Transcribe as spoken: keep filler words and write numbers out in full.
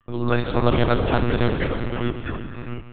Allah insanlar genelde kendini